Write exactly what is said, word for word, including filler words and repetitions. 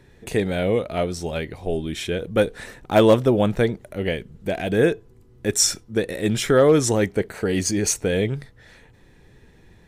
came out, I was like, holy shit. But I love the one thing. Okay, the edit, it's the intro is like the craziest thing.